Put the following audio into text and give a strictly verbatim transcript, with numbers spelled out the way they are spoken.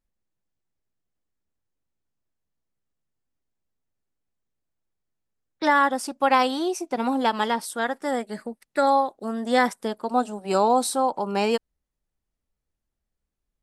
Claro, si por ahí, si tenemos la mala suerte de que justo un día esté como lluvioso o medio